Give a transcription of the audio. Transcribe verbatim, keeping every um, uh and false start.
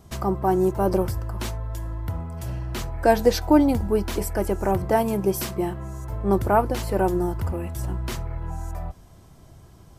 в компании подростков. Каждый школьник будет искать оправдание для себя, но правда все равно откроется.